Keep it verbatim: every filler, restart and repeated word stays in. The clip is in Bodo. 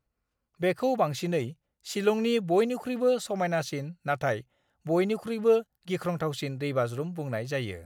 बेखौ बांसिनै शिलंनि बयनिख्रुइबो समायनासिन नाथाय बयनिख्रुइबो गिख्रंथावसिन दैबाज्रुम बुंनाय जायो।